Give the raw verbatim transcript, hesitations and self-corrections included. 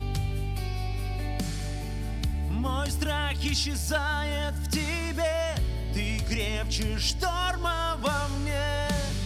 Мой страх исчезает в тебе, ты крепче шторма во мне.